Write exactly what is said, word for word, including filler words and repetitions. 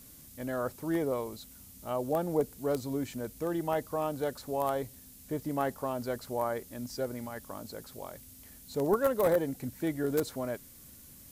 and there are three of those. Uh, one with resolution at thirty microns X Y, fifty microns X Y, and seventy microns X Y. So we're going to go ahead and configure this one at